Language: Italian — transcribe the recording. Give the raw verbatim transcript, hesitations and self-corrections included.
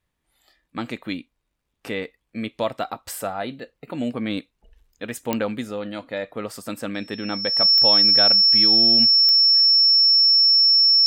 ma anche qui che mi porta upside e comunque mi risponde a un bisogno che è quello sostanzialmente di una backup point guard più